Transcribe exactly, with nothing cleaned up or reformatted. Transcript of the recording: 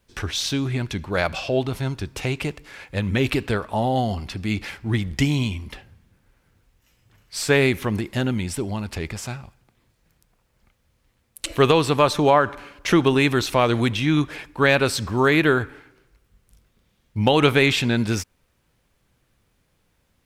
pursue him, to grab hold of him, to take it and make it their own, to be redeemed, saved from the enemies that want to take us out. For those of us who are true believers, Father, would you grant us greater motivation and desire